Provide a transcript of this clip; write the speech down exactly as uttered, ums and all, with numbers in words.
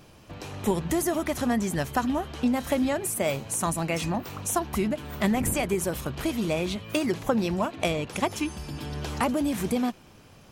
Pour deux euros quatre-vingt-dix-neuf par mois, une app Premium, c'est sans engagement, sans pub, un accès à des offres privilèges et le premier mois est gratuit. Abonnez-vous dès maintenant.